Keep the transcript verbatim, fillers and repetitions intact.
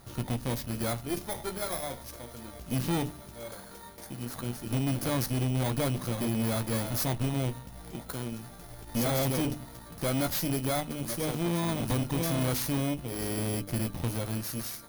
faut qu'on fasse, les gars. Mais il se porte bien l'arabe, je crois, quand même. Il faut. Ouais. C'est des frères, c'est des militants, c'est des Morgan, frère, des Morgan. Tout simplement. Donc, merci. Merci les gars, merci à vous, bonne continuation et que les projets réussissent.